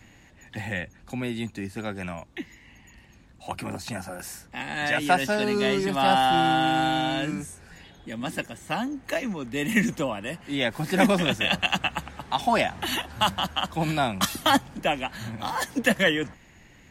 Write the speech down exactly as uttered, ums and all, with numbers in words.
えー、コメディユニット磯掛の木本慎也さんです。はい、じゃあよろしくお願いします。いや、まさかさんかいも出れるとはね。いや、こちらこそですよ。アホやこんなんあんたがあんたが言って